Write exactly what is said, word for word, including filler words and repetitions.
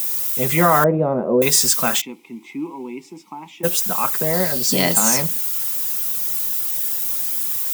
If you're already on an Oasis class ship, can two Oasis class ships dock there at the same yes. time?